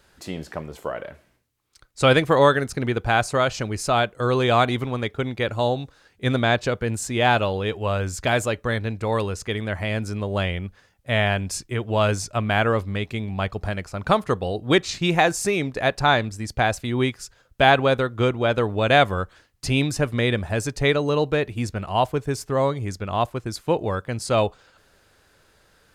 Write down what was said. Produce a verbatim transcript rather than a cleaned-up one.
teams come this Friday. So I think for Oregon, it's going to be the pass rush, and we saw it early on, even when they couldn't get home in the matchup in Seattle. It was guys like Brandon Dorlus getting their hands in the lane, and it was a matter of making Michael Penix uncomfortable, which he has seemed at times these past few weeks. Bad weather, good weather, whatever. Teams have made him hesitate a little bit. He's been off with his throwing. He's been off with his footwork, and so